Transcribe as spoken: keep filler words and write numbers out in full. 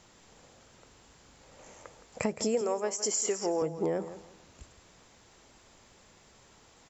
какие новости сегодня